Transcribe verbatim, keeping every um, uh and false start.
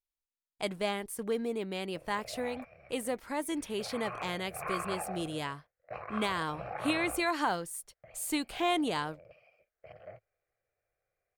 Advanced Women in Manufacturing is a presentation of Annex Business Media. Now, here's your host, Sukanya.